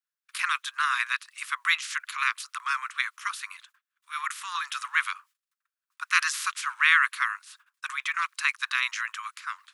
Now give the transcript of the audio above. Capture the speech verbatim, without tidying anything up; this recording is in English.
cannot deny that if a bridge should collapse at the moment we are crossing it, we would fall into the river. But that is such a rare occurrence that we do not take the danger into account.